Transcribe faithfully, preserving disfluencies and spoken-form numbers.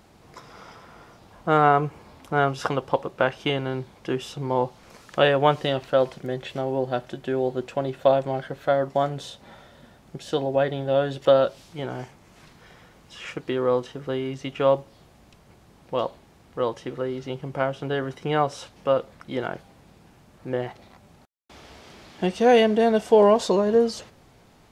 Um, I'm just going to pop it back in and do some more. Oh yeah, one thing I failed to mention, I will have to do all the twenty-five microfarad ones. I'm still awaiting those, but you know, it should be a relatively easy job. Well, relatively easy in comparison to everything else, but you know, meh. Okay, I'm down to four oscillators.